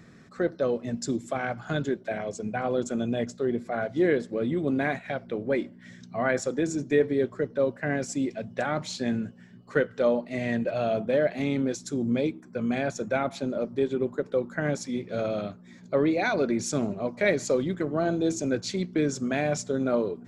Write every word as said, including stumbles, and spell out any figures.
crypto into five hundred thousand dollars in the next three to five years? Well, you will not have to wait. All right, so this is Divya Cryptocurrency Adoption Crypto, and uh, their aim is to make the mass adoption of digital cryptocurrency uh, a reality soon. Okay, so you can run this in the cheapest master node.